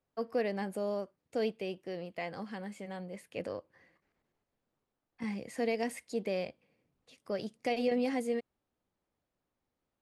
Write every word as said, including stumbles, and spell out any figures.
起こる謎を解いていくみたいなお話なんですけど、はい、それが好きで、結構一回読み始め、